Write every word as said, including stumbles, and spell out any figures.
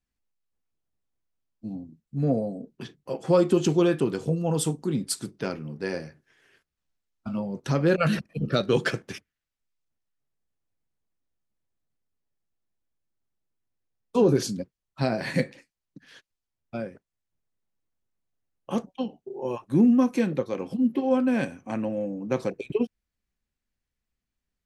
うん、もうホワイトチョコレートで本物そっくりに作ってあるので、あの、食べられるかどうかって。そうですね。はい。はい。あとは群馬県だから、本当はね、あの、だから江戸